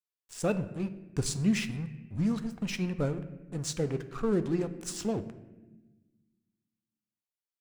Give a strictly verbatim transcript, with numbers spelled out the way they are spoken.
Suddenly, the Snushin wheeled his machine about and started hurriedly up the slope.